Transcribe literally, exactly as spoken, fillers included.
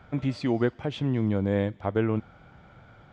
비씨 오백팔십육 년에 바벨론